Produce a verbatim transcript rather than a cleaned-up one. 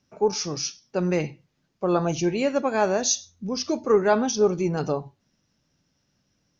recursos, també, però la majoria de vegades busco programes d'ordinador.